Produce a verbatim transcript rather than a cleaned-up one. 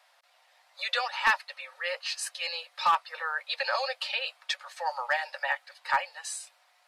You don't have to be rich, skinny, popular, even own a cape to perform a random act of kindness.